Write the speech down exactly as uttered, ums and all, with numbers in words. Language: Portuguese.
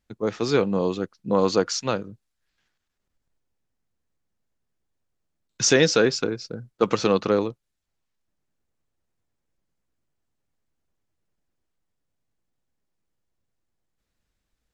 É que vai fazer, não é o Zack, não é o Zack Snyder. Sim, sei, sei, sei. Está aparecendo no trailer.